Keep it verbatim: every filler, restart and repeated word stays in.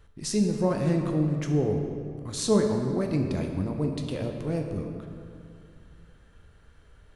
It's in the right-hand corner drawer. I saw it on the wedding day when I went to get her prayer book.